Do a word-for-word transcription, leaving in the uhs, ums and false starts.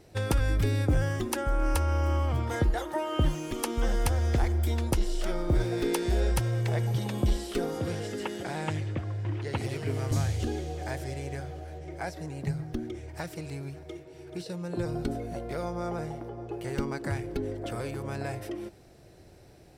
I spin it up, I feel the way. You show my love, you're my mind, get on my kind, joy, you're my life.